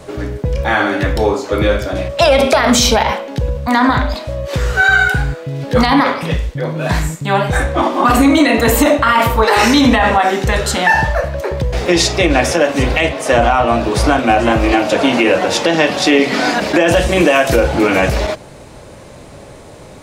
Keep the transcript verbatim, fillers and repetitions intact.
Elmenjek bózkodni ötvenig. Értem se. Na már. Jó, nem már. Okay. Jó lesz. Jó lesz. Azért mindent össze árfolyam, minden van itt, öcsém. És tényleg szeretnék egyszer állandó slammer lenni, nem csak ígéretes tehetség, de ezek mind eltörpülnek.